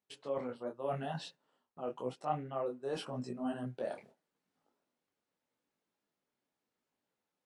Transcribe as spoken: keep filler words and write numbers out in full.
Les torres rodones al costat nord-est continuen en peu.